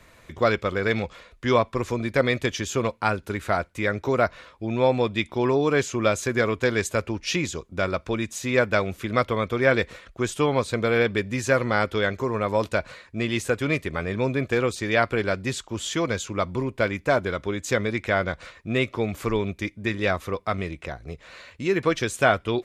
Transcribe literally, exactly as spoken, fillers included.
di quale parleremo più approfonditamente. Ci sono altri fatti. Ancora un uomo di colore sulla sedia a rotelle è stato ucciso dalla polizia. Da un filmato amatoriale quest'uomo sembrerebbe disarmato e ancora una volta negli Stati Uniti, ma nel mondo intero, si riapre la discussione sulla brutalità della polizia americana nei confronti degli afroamericani. Ieri poi c'è stato